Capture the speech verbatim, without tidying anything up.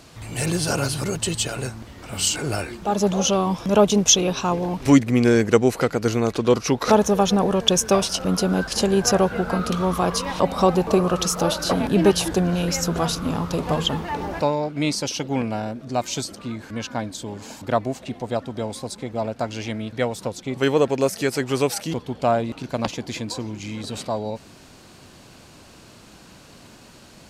Mieli zaraz wrócić, ale rozstrzelali. Bardzo dużo rodzin przyjechało. Wójt gminy Grabówka Katarzyna Todorczuk. Bardzo ważna uroczystość. Będziemy chcieli co roku kontynuować obchody tej uroczystości i być w tym miejscu właśnie o tej porze. To miejsce szczególne dla wszystkich mieszkańców Grabówki, powiatu białostockiego, ale także ziemi białostockiej. Wojewoda podlaski Jacek Brzozowski. To tutaj kilkanaście tysięcy ludzi zostało